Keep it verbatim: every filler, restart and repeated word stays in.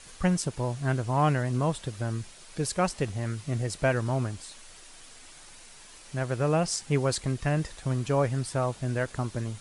principle and of honor in most of them disgusted him in his better moments. Nevertheless, he was content to enjoy himself in their company.